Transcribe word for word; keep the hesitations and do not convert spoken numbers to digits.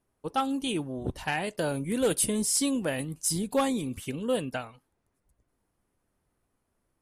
当地舞台等娱乐圈新闻及观影评论等。